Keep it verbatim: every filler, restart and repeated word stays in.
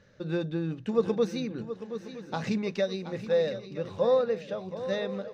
de, de tout votre possible. Achim Yekarim, mes frères, Bechol Efsharutchem